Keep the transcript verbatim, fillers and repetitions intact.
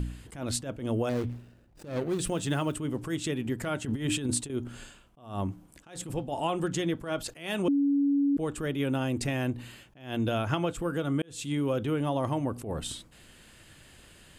kind of stepping away. So we just want you to know how much we've appreciated your contributions to um, high school football on Virginia Preps and with Sports Radio nine ten, and uh, how much we're going to miss you uh, doing all our homework for us.